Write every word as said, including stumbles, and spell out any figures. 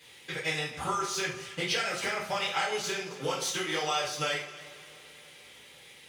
And in person. Hey, John, it was kind of funny. I was in one studio last night,